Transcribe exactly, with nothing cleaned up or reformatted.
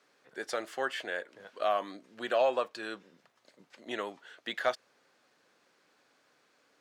It's unfortunate. Yeah. Um, we'd all love to, you know, be customers.